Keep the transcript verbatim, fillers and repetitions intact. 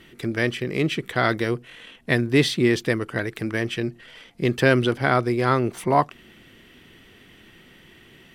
Convention in Chicago and this year's Democratic Convention in terms of how the young flocked.